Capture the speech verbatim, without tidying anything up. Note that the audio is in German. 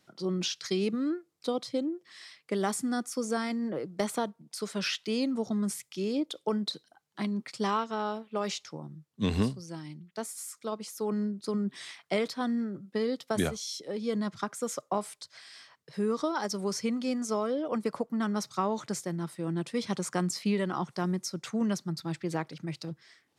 so ein Streben dorthin, gelassener zu sein, besser zu verstehen, worum es geht und ein klarer Leuchtturm mhm. zu sein. Das ist, glaube ich, so ein, so ein Elternbild, was ja. ich hier in der Praxis oft höre, also wo es hingehen soll, und wir gucken dann, was braucht es denn dafür. Und natürlich hat es ganz viel dann auch damit zu tun, dass man zum Beispiel sagt, ich möchte